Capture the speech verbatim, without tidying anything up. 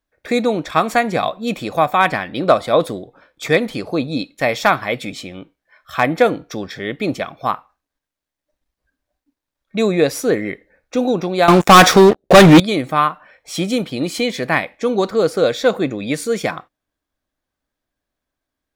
推动长三角一体化发展领导小组全体会议在上海举行，韩正主持并讲话。六月四日，中共中央发出关于印发《习近平新时代中国特色社会主义思想